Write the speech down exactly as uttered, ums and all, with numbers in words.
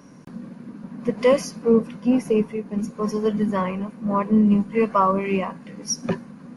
The tests proved key safety principles of the design of modern nuclear power reactors.